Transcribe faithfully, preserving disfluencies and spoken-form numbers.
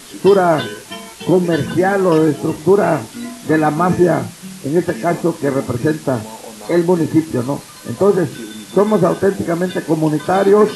estructura comercial o de estructura de la mafia, en este caso que representa el municipio, ¿no? Entonces, somos auténticamente comunitarios.